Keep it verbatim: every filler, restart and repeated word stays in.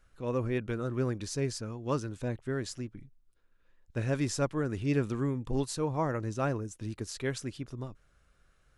although he had been unwilling to say so, was in fact very sleepy. The heavy supper and the heat of the room pulled so hard on his eyelids that he could scarcely keep them up.